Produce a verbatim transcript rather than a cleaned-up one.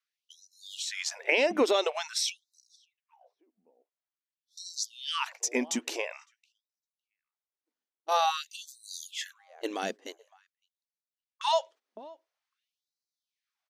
season and goes on to win the Super Bowl. He's locked into Canton. Uh, in my opinion. Oh!